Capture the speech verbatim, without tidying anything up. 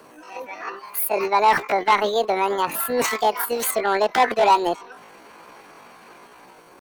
Cette valeur peut varier de manière significative selon l'époque de l'année.